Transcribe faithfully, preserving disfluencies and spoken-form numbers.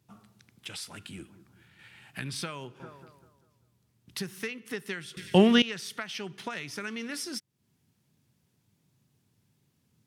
just like you. And so to think that there's only a special place, and I mean, this is